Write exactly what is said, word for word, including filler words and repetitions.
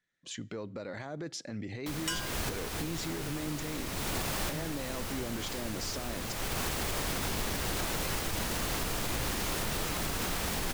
You build better habits and behaviors that are easier to maintain, and they help you understand the science